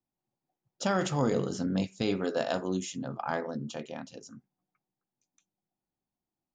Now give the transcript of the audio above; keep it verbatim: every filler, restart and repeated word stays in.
Territorialism may favour the evolution of island gigantism.